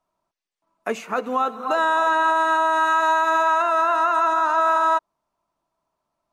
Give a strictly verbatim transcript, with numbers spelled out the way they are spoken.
अशहदु Allah